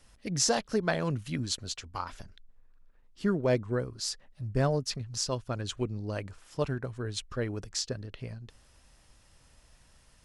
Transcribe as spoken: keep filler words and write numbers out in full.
Exactly my own views, Mister Boffin." Here Wag rose, and balancing himself on his wooden leg, fluttered over his prey with extended hand.